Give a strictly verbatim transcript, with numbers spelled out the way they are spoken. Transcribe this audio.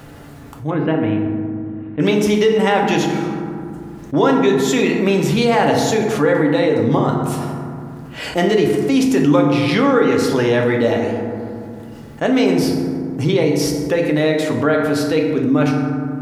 What does that mean? It means he didn't have just one good suit. It means he had a suit for every day of the month. And that he feasted luxuriously every day. That means he ate steak and eggs for breakfast, steak with mush